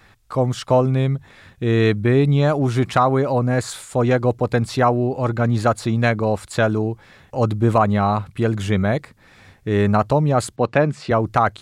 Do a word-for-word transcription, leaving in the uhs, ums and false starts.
szkolnym, by nie użyczały one swojego potencjału organizacyjnego w celu odbywania pielgrzymek. Natomiast potencjał taki